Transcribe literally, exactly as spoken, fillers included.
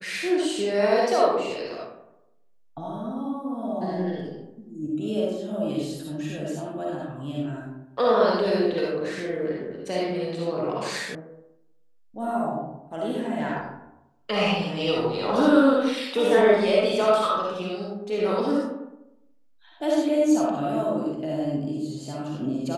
是学教育学的。哦，嗯你毕业之后也是从事了相关的行业吗？嗯，对对对，我是在那边做老师。哇哦，好厉害呀！哎，没有没有，就是也比较躺得平这种。但是跟小朋友，嗯，一直相处，你教